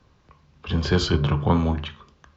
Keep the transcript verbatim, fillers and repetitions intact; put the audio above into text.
принцесса и дракон мультик